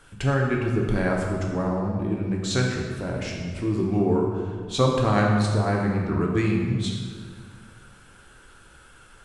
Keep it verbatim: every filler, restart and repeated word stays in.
turned into the path which wound in an eccentric fashion through the moor, sometimes diving into ravines,